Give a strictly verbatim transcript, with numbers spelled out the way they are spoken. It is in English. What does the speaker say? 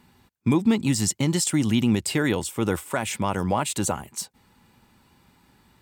Movement uses industry-leading materials for their fresh, modern watch designs.